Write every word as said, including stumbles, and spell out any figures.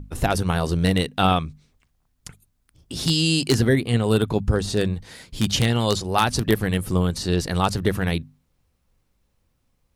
a thousand miles a minute. Um, he is a very analytical person. He channels lots of different influences and lots of different ideas